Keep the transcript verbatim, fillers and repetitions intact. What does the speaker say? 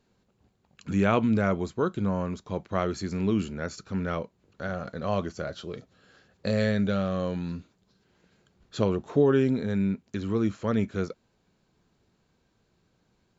the album that I was working on was called Privacy is an Illusion. That's coming out uh, in August, actually. And um, so I was recording, and it's really funny because